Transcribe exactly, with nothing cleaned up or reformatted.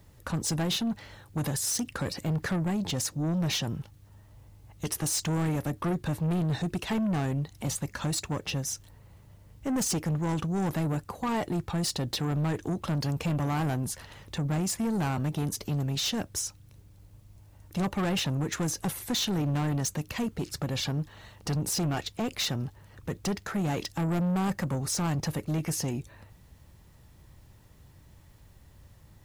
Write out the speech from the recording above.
Conservation with a secret and courageous war mission. It's the story of a group of men who became known as the Coast Watchers. In the Second World War, they were quietly posted to remote Auckland and Campbell Islands to raise the alarm against enemy ships. The operation, which was officially known as the Cape Expedition, didn't see much action, but did create a remarkable scientific legacy.